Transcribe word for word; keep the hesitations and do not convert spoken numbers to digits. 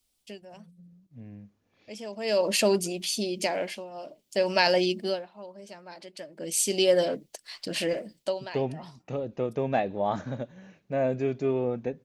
是的。嗯。而且我会有收集癖，假如说对我买了一个，然后我会想把这整个系列的，就是都买都到。都都都买光，那就就得